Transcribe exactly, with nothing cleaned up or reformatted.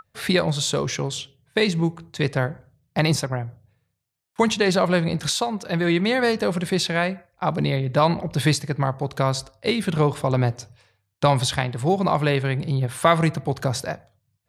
via onze socials, Facebook, Twitter en Instagram. Vond je deze aflevering interessant en wil je meer weten over de visserij? Abonneer je dan op de Vist ik het maar podcast Even droogvallen met. Dan verschijnt de volgende aflevering in je favoriete podcast app.